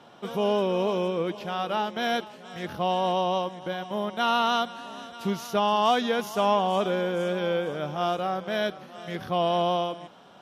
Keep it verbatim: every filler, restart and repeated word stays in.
و کرمت میخوام بمونم تو سایه سار حرمت میخوام